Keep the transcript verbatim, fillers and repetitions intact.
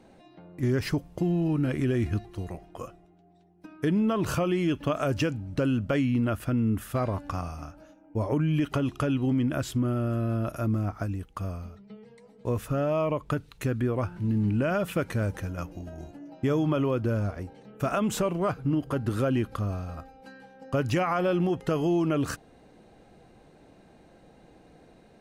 يشقون إليه الطرق. إن الخليط أجد البين فانفرقا، وعلق القلب من أسماء ما علقا، وفارقتك برهن لا فكاك له يوم الوداع، فأمسى الرهن قد غلقا. قد جعل المبتغون الخ